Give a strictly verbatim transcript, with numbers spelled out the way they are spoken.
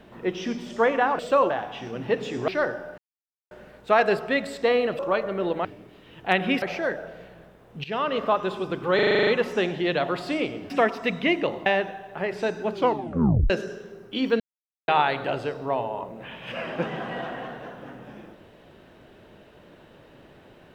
It shoots straight out so at you and hits you right in the shirt. So I had this big stain of right in the middle of my and he's my shirt. Johnny thought this was the greatest thing he had ever seen. He starts to giggle. And I said, what's wrong? He says, even the guy does it wrong.